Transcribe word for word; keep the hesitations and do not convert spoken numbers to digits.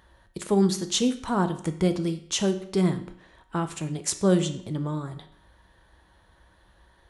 It forms the chief part of the deadly choke damp after an explosion in a mine.